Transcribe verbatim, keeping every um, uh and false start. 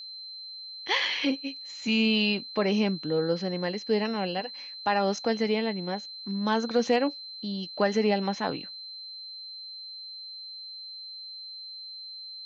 Si, por ejemplo, los animales pudieran hablar, para vos, ¿cuál sería el animal más grosero y cuál sería el más sabio?